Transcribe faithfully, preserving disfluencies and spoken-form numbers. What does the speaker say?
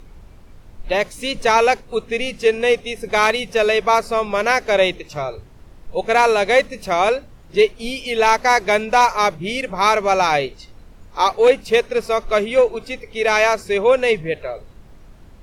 Taxi चालक उत्तरी चेन्नई दिस गाड़ी चलैबा सँ मना करैत छल। ओकरा लगैत छल जे ई इलाका गंदा आ भीड़ भाड़ वाला अछि आ ओहि क्षेत्र सँ कहियो उचित किराया सेहो नहि भेटल।